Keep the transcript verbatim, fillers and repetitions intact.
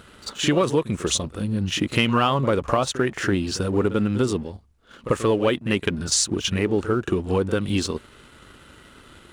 She was looking for something, and she came round by the prostrate trees that would have been invisible, but for the white nakedness which enabled her to avoid them easily.